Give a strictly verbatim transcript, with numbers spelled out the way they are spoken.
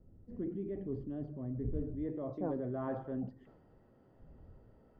quickly get Husna's point because we are talking Sure. about the large firms.